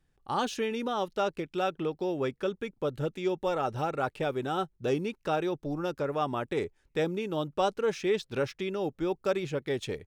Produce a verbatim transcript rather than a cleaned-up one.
આ શ્રેણીમાં આવતા કેટલાક લોકો વૈકલ્પિક પદ્ધતિઓ પર આધાર રાખ્યા વિના દૈનિક કાર્યો પૂર્ણ કરવા માટે તેમની નોંધપાત્ર શેષ દ્રષ્ટિનો ઉપયોગ કરી શકે છે.